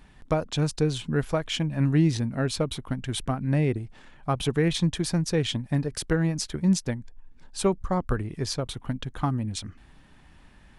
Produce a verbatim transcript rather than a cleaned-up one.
But just as reflection and reason are subsequent to spontaneity, observation to sensation, and experience to instinct, so property is subsequent to communism.